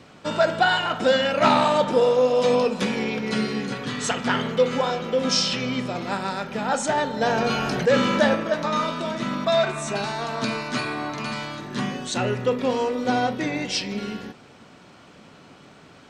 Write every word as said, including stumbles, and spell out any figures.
Per Paperopoli, saltando quando usciva la casella del terremoto in borsa, un salto con la bici.